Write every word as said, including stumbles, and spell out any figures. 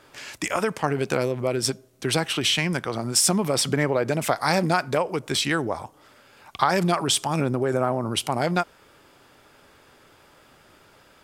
The other part of it that I love about it is that there's actually shame that goes on. Some of us have been able to identify, I have not dealt with this year well. I have not responded in the way that I want to respond. I have not